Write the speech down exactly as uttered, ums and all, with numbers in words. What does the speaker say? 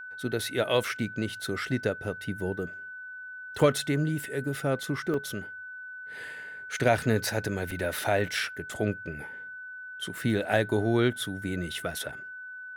so dass ihr Aufstieg nicht zur Schlitterpartie wurde. Trotzdem lief er Gefahr zu stürzen. Strachnitz hatte mal wieder falsch getrunken. Zu viel Alkohol, zu wenig Wasser.